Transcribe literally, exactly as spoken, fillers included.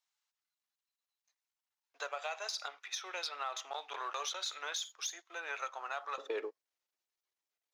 De vegades, amb fissures anals molt doloroses no és possible ni recomanable fer-ho.